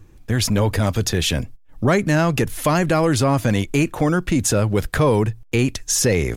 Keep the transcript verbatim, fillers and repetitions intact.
There's no competition. Right now, get five dollars off any eight-corner pizza with code eight save.